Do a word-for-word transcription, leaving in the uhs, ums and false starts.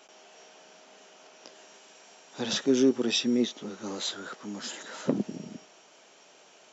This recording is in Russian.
расскажи про семейство голосовых помощников